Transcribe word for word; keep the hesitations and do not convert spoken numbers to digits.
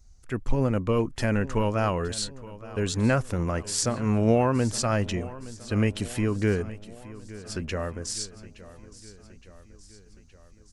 After pulling a boat ten or twelve hours, there's nothing like something warm inside you to make you feel good, said Jarvis.